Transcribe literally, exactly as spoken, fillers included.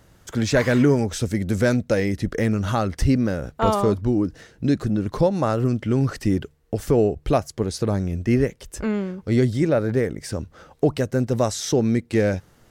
Skulle du käka lunch så fick du vänta i typ en och en halv timme på att ja. få ett bord. Nu kunde du komma runt lunchtid och få plats på restaurangen direkt. Mm. Och jag gillade det liksom. Och att det inte var så mycket